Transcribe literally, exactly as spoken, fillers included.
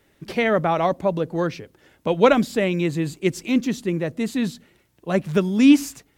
care about our public worship. But what I'm saying is, is it's interesting that this is like the least